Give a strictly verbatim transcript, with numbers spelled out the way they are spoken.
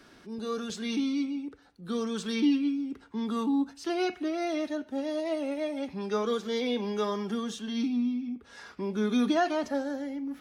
Go to sleep, go to sleep, go sleep, little pig. Go to sleep, gone to sleep. Go, go, get time.